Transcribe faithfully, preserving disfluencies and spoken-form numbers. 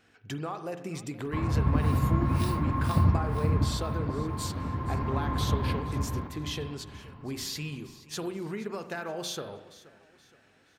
Do not let these degrees and money fool you. We come by way of Southern roots and black social institutions. We see you. So when you read about that also,